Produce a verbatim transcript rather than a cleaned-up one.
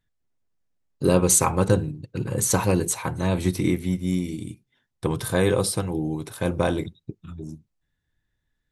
لا بس عامة السحلة اللي اتسحلناها في جي تي اي في دي، انت متخيل اصلا؟ وتخيل بقى اللي جاي.